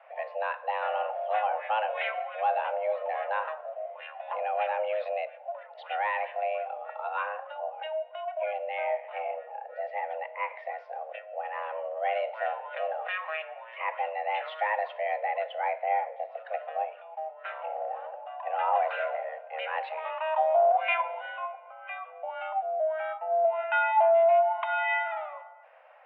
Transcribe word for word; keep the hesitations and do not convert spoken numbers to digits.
It's not down on the floor in front of me, whether I'm using it or not. You know, whether I'm using it sporadically or a lot or here and there, and uh, just having the access of it when I'm ready to, you know, tap into that stratosphere that is right there, just a click away. And uh, it'll always be there in my channel.